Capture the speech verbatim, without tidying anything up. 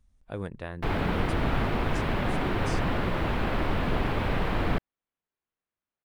I went down to the